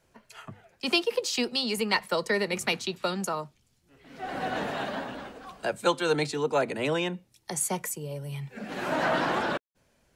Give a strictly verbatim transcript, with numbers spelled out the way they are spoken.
Do you think you could shoot me using that filter that makes my cheekbones all... That filter that makes you look like an alien? A sexy alien.